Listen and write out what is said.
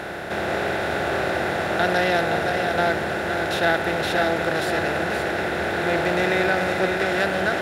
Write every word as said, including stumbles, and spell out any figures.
Ano yan, nag-shopping siya o grocery. May binili lang ni Kulyo yan, na.